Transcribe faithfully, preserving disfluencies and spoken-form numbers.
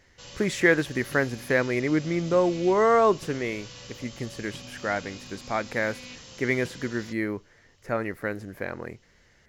Please share this with your friends and family, and it would mean the world to me if you'd consider subscribing to this podcast, giving us a good review, telling your friends and family.